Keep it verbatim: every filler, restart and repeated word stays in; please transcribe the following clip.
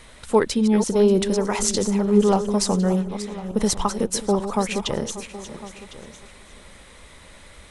fourteen years of age, was arrested in the Rue de la Poissonnerie with his pockets full of cartridges.